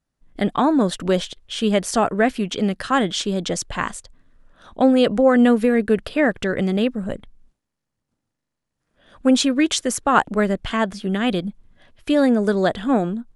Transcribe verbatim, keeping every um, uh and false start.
and almost wished she had sought refuge in the cottage she had just passed, only it bore no very good character in the neighborhood. When she reached the spot where the paths united, feeling a little at home,